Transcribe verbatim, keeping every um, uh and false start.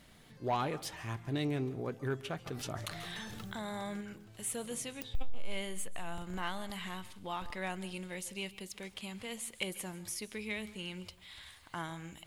why it's happening and what your objectives are. Um, so the Super Trail is a mile and a half walk around the University of Pittsburgh campus. It's um, superhero themed. Um,